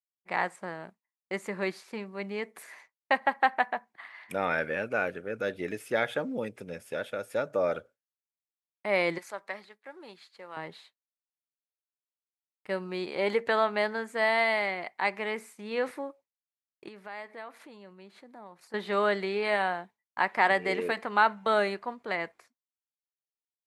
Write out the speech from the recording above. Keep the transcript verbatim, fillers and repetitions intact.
Graça esse rostinho bonito. Não, é verdade, é verdade. Ele se acha muito, né, se acha se adora. É, ele só perde para o Misty, eu acho. Que o Mi ele pelo menos é agressivo e vai até o fim, o Misty não. Sujou ali a a cara dele, E foi tomar banho completo.